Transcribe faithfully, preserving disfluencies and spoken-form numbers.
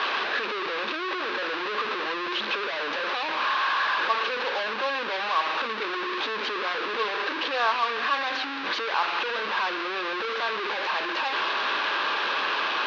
그게 너무 힘드니까 능력을 못 지키고 앉아서 막 계속 엉덩이 너무 아픈데 느끼지 막 이걸 어떻게 해야 하나 싶지. 앞쪽은 다 이미 운동 사람들이 다 자리 차